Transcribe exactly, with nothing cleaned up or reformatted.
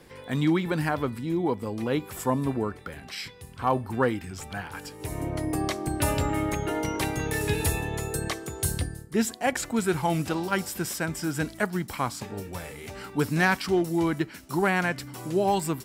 And you even have a view of the lake from the workbench. How great is that? This exquisite home delights the senses in every possible way, with natural wood, granite, walls of